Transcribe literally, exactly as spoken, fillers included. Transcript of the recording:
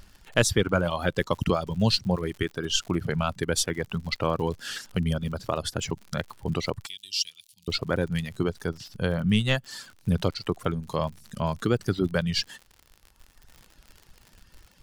Ez fér bele a hetek aktuálban most. Morvai Péter és Kulifai Máté beszélgettünk most arról, hogy mi a német választásoknak fontosabb kérdése, legfontosabb eredménye, következménye. Tartsatok velünk a, a következőkben is.